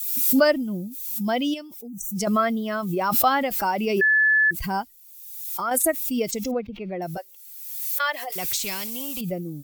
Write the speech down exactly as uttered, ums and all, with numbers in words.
ಇವರು ಮರಿಯಂ ಉಜ್ ಜಮಾನಿಯ ವ್ಯಾಪಾರ ಕಾರ್ಯ ಆಸಕ್ತಿಯ ಚಟುವಟಿಕೆಗಳ ಬಗ್ಗೆ ಅರ್ಹ ಲಕ್ಷ್ಯ ನೀಡಿದನು.